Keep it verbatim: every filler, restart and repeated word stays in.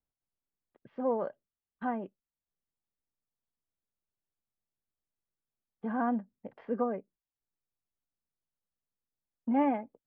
そう、はい。いやー、すごい。ねえ。